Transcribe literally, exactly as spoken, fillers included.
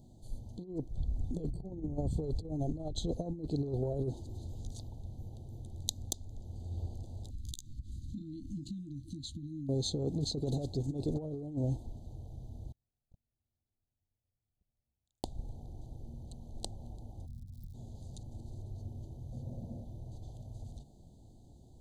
blew that corner off right there on that notch, so I'll make it a little wider. You kind of fixed it anyway, so it looks like I'd have to make it wider anyway.